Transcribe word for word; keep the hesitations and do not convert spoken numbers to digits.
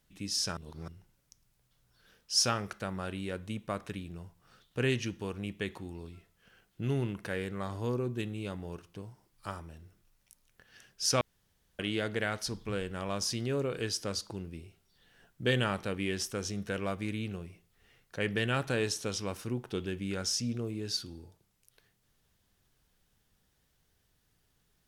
sanguinem. Sancta Maria, di Patrino, pregiu por ni peculoi, nunc et in la horo de nia morto. Amen. Salve Maria, gratia plena, la Signoro estas cun vi. Benata vi estas inter la virinoi, cae benata estas la fructo de via sino Iesuo.